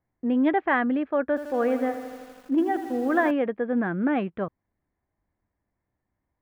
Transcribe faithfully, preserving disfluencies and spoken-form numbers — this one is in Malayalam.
നിങ്ങളുടെ ഫാമിലി ഫോട്ടോസ് പോയത് നിങ്ങൾ കൂളായി എടുത്തത് നന്നായിട്ടോ.